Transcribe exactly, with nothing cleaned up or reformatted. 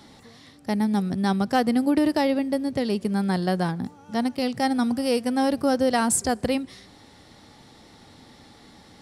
കാരണം നമ്മ നമുക്ക് അതിനും കൂടി ഒരു കഴിവുണ്ടെന്ന് തെളിയിക്കുന്നത് നല്ലതാണ്. കാരണം കേൾക്കാനും നമുക്ക് കേൾക്കുന്നവർക്കും അത് ലാസ്റ്റ് അത്രയും